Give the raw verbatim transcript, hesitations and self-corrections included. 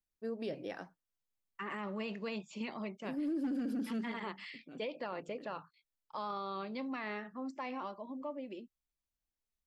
View biển đi ạ. À, à quên quên chị ơi trời. À, chết rồi chết rồi. Ờ, nhưng mà homestay họ cũng không có view biển.